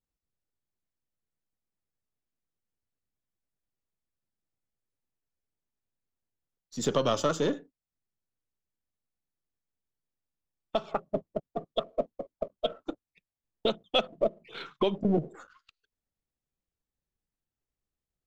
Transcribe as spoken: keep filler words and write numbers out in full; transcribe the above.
Si c'est pas Barça, c'est? Comme tout le monde.